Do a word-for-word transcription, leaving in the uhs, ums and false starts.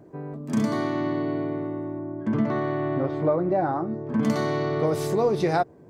No slowing down. Go as slow as you have.